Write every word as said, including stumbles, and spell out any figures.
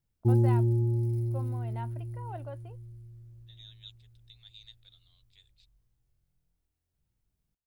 O sea, como en África o algo así. En el que tú te imagines, pero no, que,